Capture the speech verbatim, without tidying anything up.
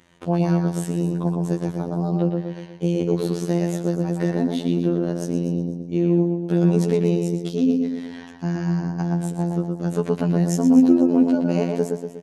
sonhava assim, como você está falando, e o sucesso é mais garantido, assim, eu, pela minha experiência aqui, as, as, as oportunidades são muito, muito abertas.